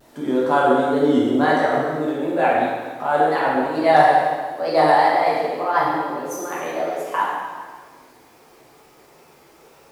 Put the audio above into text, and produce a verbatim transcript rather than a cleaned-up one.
قالوا لدليل ما تعبدون من بعدي قالوا نعبد إلهك وإله آبائك إبراهيم وإسماعيل وإسحاق